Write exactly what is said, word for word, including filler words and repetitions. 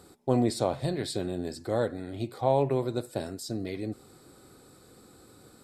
When we saw Henderson in his garden, he called over the fence and made him